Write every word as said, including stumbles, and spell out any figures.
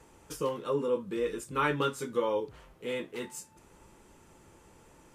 song a little bit. It's nine months ago, and it's